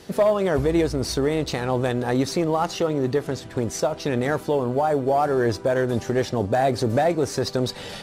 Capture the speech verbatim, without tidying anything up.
Following our videos on the Serena channel, then uh, you've seen lots showing you the difference between suction and airflow and why water is better than traditional bags or bagless systems.